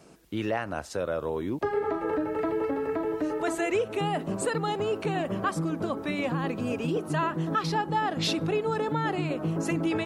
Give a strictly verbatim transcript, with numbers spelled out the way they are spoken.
Ileana Sărăroiu, păsărică, sărmănică, ascult-o pe Arghirița, așadar și prin urmare sentiment